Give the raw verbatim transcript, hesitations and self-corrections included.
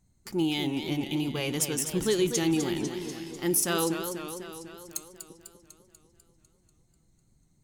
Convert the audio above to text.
me in in any way. This was completely genuine. And so